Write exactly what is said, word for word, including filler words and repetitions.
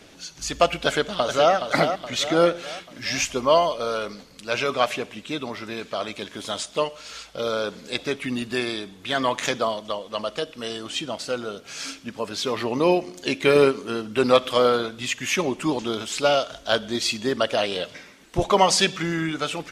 C'est pas tout à fait par hasard, puisque justement euh, la géographie appliquée, dont je vais parler quelques instants, euh, était une idée bien ancrée dans, dans, dans ma tête, mais aussi dans celle du professeur Journeau, et que euh, de notre discussion autour de cela a décidé ma carrière. Pour commencer plus, de façon plus